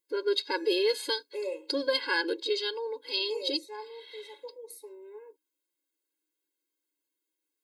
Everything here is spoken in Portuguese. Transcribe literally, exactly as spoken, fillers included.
toda dor de cabeça, é. tudo errado. O dia já não, não rende. É, já não, já tô com sono.